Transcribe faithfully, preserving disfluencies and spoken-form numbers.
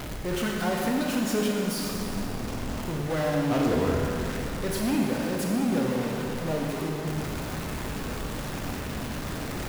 It I think the transitions when... How does it work? It's media. It's media related. Like,